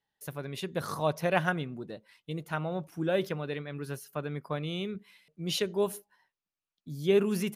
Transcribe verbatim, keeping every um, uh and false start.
استفاده میشه به خاطر همین بوده. یعنی تمام پولایی که ما داریم امروز استفاده میکنیم میشه گفت یه روزی